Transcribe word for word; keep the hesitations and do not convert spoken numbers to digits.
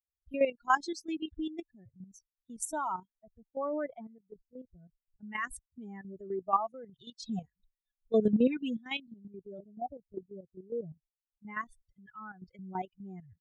Peering cautiously between the curtains, he saw, at the forward end of the sleeper, a masked man with a revolver in each hand, while the mirror behind him revealed another figure at the wheel, masked and armed in like manner.